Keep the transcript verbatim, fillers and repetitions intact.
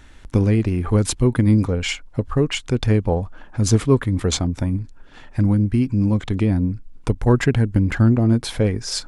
The lady, who had spoken English, approached the table as if looking for something, and when Beaton looked again, the portrait had been turned on its face,